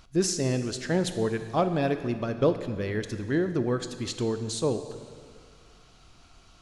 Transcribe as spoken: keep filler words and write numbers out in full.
This sand was transported automatically by belt conveyors to the rear of the works to be stored and sold.